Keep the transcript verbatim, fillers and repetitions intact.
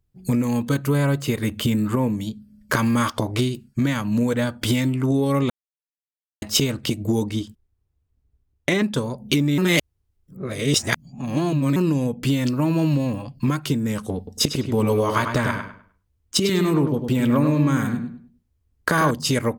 onongo pe twero cito i kin Romi ka makogi me amuda pien lworo acel ki gwogi. Ento inine onongo pien romo mo ma kineko ci kibolo woko ata. Ci en oruko pien romo man ka ocito